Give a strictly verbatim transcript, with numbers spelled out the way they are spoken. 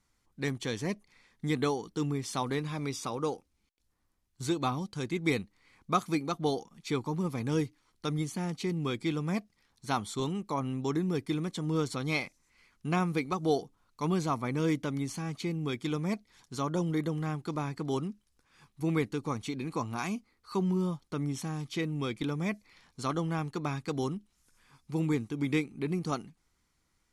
Đêm trời rét, nhiệt độ từ mười sáu đến hai mươi sáu độ. Dự báo thời tiết biển, Bắc Vịnh Bắc Bộ, chiều có mưa vài nơi, tầm nhìn xa trên mười ki lô mét, giảm xuống còn bốn đến mười ki lô mét trong mưa, gió nhẹ. Nam Vịnh Bắc Bộ, có mưa rào vài nơi, tầm nhìn xa trên mười ki lô mét, gió đông đến đông nam cấp ba, cấp bốn. Vùng biển từ Quảng Trị đến Quảng Ngãi, không mưa, tầm nhìn xa trên mười ki lô mét, gió đông nam cấp ba, cấp bốn. Vùng biển từ Bình Định đến Ninh Thuận,